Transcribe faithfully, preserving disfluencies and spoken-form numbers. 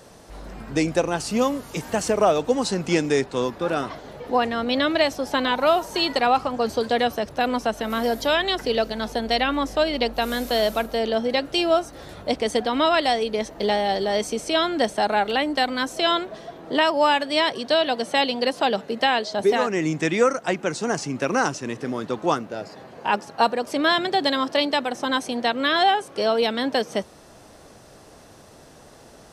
de internación está cerrado. ¿Cómo se entiende esto, doctora? Bueno, mi nombre es Susana Rossi, trabajo en consultorios externos hace más de ocho años y lo que nos enteramos hoy directamente de parte de los directivos es que se tomaba la, la, la decisión de cerrar la internación, la guardia y todo lo que sea el ingreso al hospital. Ya Pero sea... en el interior hay personas internadas en este momento. ¿Cuántas? Aproximadamente tenemos treinta personas internadas que obviamente se